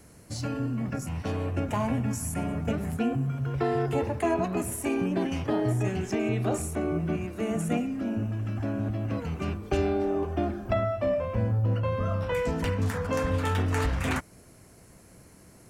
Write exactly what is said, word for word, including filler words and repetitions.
E carinho sempre fim, quebra a cama com esse negócio de você viver sem mim.